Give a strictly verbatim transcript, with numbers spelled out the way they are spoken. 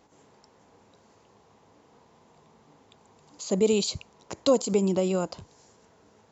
соберись кто тебе не дает